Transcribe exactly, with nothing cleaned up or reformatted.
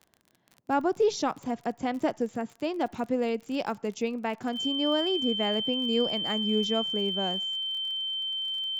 bubble tea shops have attempted to sustain the popularity of the drink by continually developing new and unusual flavours